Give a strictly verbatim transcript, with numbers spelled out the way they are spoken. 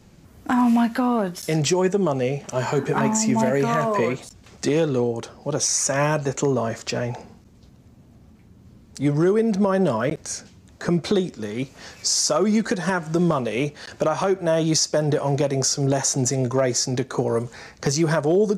Oh my God. Enjoy the money. I hope it makes oh you very God. happy. Dear Lord, what a sad little life, Jane. You ruined my night completely so you could have the money, but I hope now you spend it on getting some lessons in grace and decorum, because you have all the